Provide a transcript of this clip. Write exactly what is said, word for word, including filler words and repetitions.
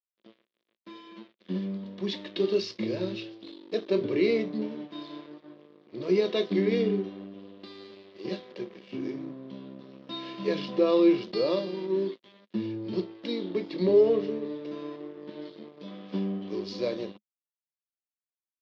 Пусть кто-то скажет, это бредни, но я так верю, я так жил. Я ждал и ждал, но ты, быть может, был занят